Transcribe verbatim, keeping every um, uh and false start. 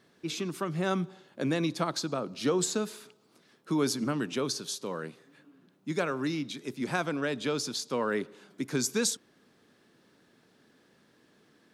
from him. And then he talks about Joseph, who was, remember Joseph's story. You got to read, if you haven't read Joseph's story, because this